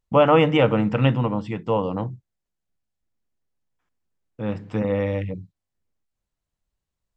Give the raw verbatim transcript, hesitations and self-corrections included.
Bueno, hoy en día con internet uno consigue todo, ¿no? Este,